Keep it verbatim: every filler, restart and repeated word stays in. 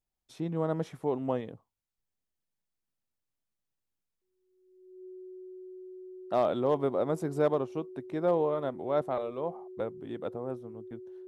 نسيني وانا ماشي فوق الميه. اه، اللي هو بيبقى ماسك زي باراشوت كده وانا واقف على لوح، ب- بيبقى توازن وكده.